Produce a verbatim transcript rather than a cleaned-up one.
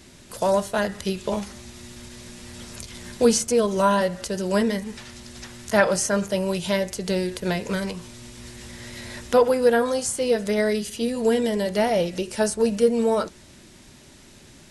qualified people. We still lied to the women. That was something we had to do to make money. But we would only see a very few women a day because we didn't want